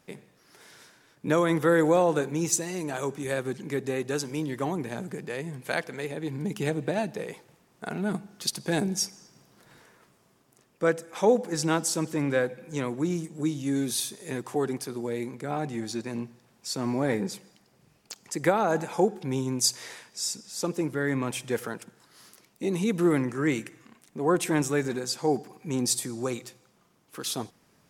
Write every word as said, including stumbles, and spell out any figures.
Knowing very well that me saying, I hope you have a good day, doesn't mean you're going to have a good day. In fact, it may have you, make you have a bad day. I don't know. Just depends. But hope is not something that, you know, we, we use according to the way God uses it in some ways. To God, hope means something very much different. In Hebrew and Greek, the word translated as hope means to wait for something.